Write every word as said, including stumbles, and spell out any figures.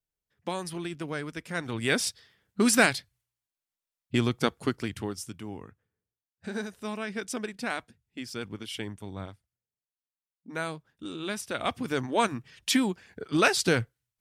Bonds will lead the way with the candle, yes? Who's that?" He looked up quickly towards the door. "Thought I heard somebody tap," he said with a shameful laugh. "Now, Lester, up with him. One, two, Lester!"